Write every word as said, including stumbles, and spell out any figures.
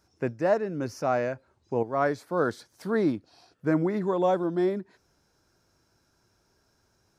The dead in Messiah will rise first. Three, then we who are alive remain